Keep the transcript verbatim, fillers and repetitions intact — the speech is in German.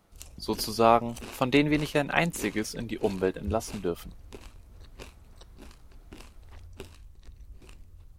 sozusagen, von denen wir nicht ein einziges in die Umwelt entlassen dürfen.